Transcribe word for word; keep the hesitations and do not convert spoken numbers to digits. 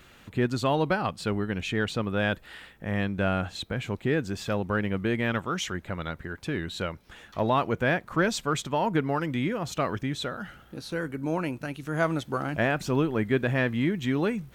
Kids is all about. So we're going to share some of that. And uh, Special Kids is celebrating a big anniversary coming up here too. So a lot with that. Chris, first of all, good morning to you. I'll start with you, sir. Yes, sir. Good morning. Thank you for having us, Brian. Absolutely. Good to have you. Julie,